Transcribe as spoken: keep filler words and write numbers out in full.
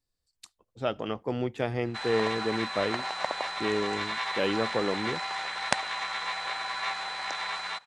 O sea, conozco mucha gente de mi país que, que ha ido a Colombia